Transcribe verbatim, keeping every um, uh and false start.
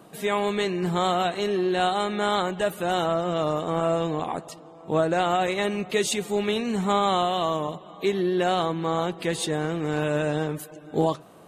منها إلا ما دفعت ولا ينكشف منها إلا ما كشفت.